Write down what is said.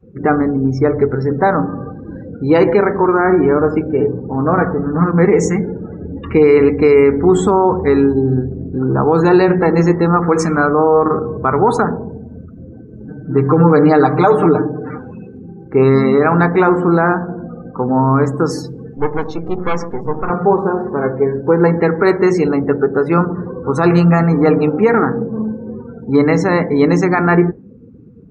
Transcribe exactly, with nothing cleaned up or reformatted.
dictamen inicial que presentaron. Y hay que recordar, y ahora sí que honor a quien honor merece, que el que puso el, la voz de alerta en ese tema fue el senador Barbosa, de cómo venía la cláusula, que era una cláusula como estas letras chiquitas que son tramposas para que después la interpretes y en la interpretación pues alguien gane y alguien pierda. Y en ese, y en ese ganar y